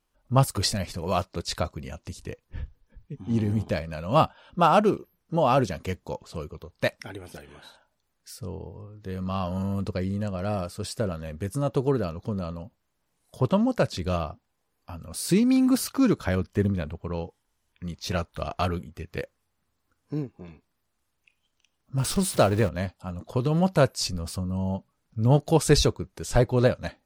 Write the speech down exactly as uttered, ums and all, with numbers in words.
マスクしてない人がわっと近くにやってきているみたいなのは、まあある、もうあるじゃん、結構そういうことって。ありますあります。そう。で、まあ、うーんとか言いながら、そしたらね、別なところであの、今度あの、子供たちが、あの、スイミングスクール通ってるみたいなところにちらっと歩いてて。うんうん。まあそうするとあれだよね。あの、子供たちのその、濃厚接触って最高だよね。